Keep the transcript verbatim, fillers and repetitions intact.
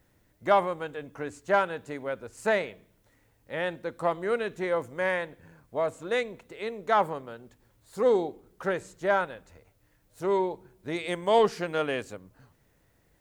Government and Christianity were the same, and the community of man was linked in government through Christianity, through the emotionalism.